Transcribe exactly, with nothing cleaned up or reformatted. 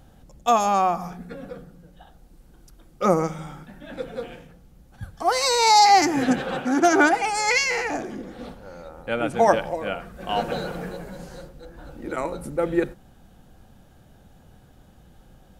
Uh, uh, yeah, that's horrible. Yeah, yeah, awful. You know, it's a W.